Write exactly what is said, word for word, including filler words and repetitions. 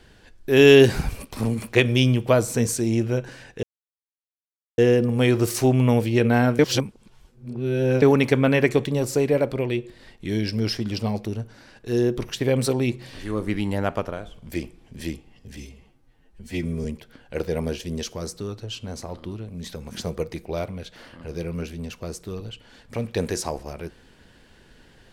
uh, por um caminho quase sem saída, uh, no meio de fumo não via nada. Eu, uh, a única maneira que eu tinha de sair era por ali, eu e os meus filhos na altura, uh, porque estivemos ali. Viu a vidinha andar para trás? Vi, vi, vi. Vi muito. Arderam as vinhas quase todas nessa altura. Isto é uma questão particular, mas arderam as vinhas quase todas. Pronto, tentei salvar.